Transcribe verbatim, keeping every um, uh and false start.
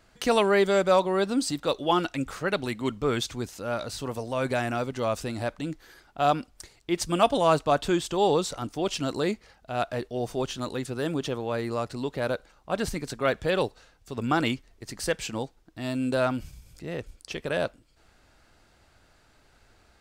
Killer reverb algorithms. You've got one incredibly good boost with uh, a sort of a low gain overdrive thing happening. Um, it's monopolised by two stores, unfortunately, uh, or fortunately for them, whichever way you like to look at it. I just think it's a great pedal. For the money, it's exceptional, and um, yeah, check it out.